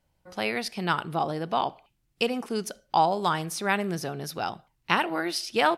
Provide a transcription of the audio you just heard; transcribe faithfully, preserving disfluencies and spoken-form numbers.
Players cannot volley the ball. It includes all lines surrounding the zone as well. At worst, yell